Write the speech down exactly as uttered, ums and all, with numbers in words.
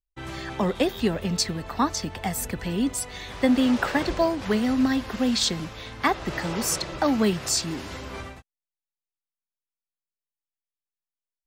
Or if you're into aquatic escapades, then the incredible whale migration at the coast awaits you.